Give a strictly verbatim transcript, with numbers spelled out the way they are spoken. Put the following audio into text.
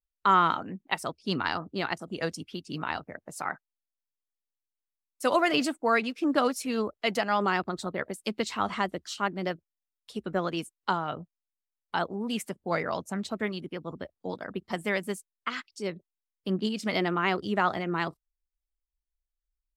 um, S L P myo, you know, S L P O T P T myotherapists are. So over the age of four, you can go to a general myofunctional therapist if the child has the cognitive capabilities of at least a four-year-old. Some children need to be a little bit older because there is this active engagement in a myo eval and in myo